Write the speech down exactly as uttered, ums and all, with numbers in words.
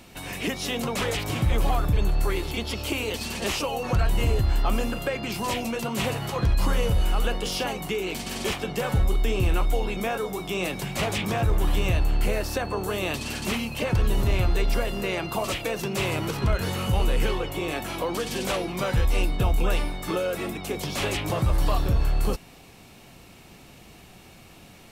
Hit you in the ribs, keep your heart up in the fridge. Get your kids and show them what I did. I'm in the baby's room and I'm headed for the crib. I let the shank dig, it's the devil within. I'm fully metal again, heavy metal again. Head severing, need Kevin and them. They dreading them, call the feds in them. It's murder on the hill again. Original murder, ink don't blink. Blood in the kitchen sink, motherfucker.